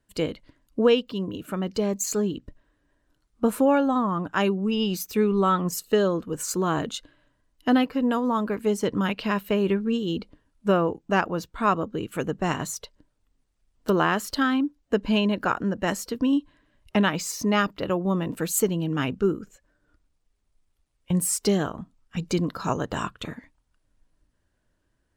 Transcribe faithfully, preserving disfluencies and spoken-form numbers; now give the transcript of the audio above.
waking me from a dead sleep. Before long, I wheezed through lungs filled with sludge, and I could no longer visit my cafe to read, though that was probably for the best. The last time, the pain had gotten the best of me, and I snapped at a woman for sitting in my booth. And still, I didn't call a doctor.